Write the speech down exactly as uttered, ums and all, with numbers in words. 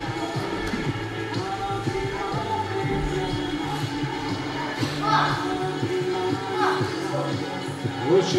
Очень